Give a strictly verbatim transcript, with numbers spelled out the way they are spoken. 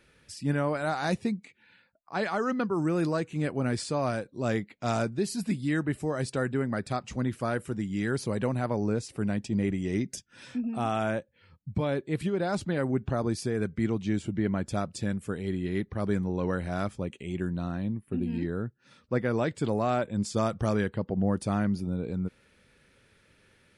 You know, and I think I, I remember really liking it when I saw it. Like, uh, this is the year before I started doing my top twenty-five for the year, so I don't have a list for nineteen eighty-eight. Mm-hmm. Uh, but if you had asked me, I would probably say that Beetlejuice would be in my top ten for eighty-eight, probably in the lower half, like eight or nine for mm-hmm. the year. Like, I liked it a lot and saw it probably a couple more times in the, in the,